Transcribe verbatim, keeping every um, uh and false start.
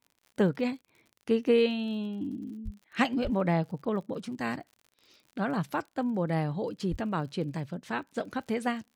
từ cái cái cái hạnh nguyện Bồ đề của câu lạc bộ chúng ta đấy. Đó là phát tâm Bồ đề, hội trì tam bảo, truyền tải Phật pháp rộng khắp thế gian.